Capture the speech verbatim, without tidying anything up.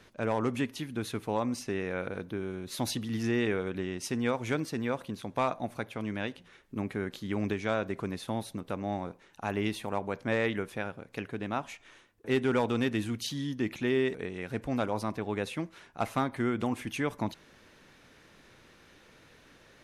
Alors l'objectif de ce forum, c'est euh, de sensibiliser euh, les seniors, jeunes seniors qui ne sont pas en fracture numérique, donc euh, qui ont déjà des connaissances, notamment euh, aller sur leur boîte mail, faire quelques démarches, et de leur donner des outils, des clés et répondre à leurs interrogations afin que dans le futur, quand